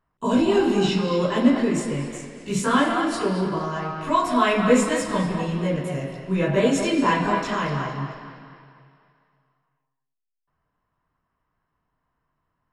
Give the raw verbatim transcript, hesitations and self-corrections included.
Audio, visual and acoustics. Designed and installed by ProTime Business Company Limited. We are based in Bangkok, Thailand.